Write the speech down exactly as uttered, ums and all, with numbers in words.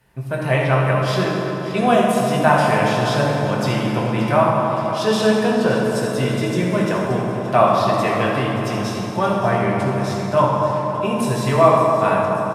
分台长表示，因为慈济大学师生国际移动力高，师生跟着慈济基金会脚步到世界各地进行关怀援助的行动，因此希望把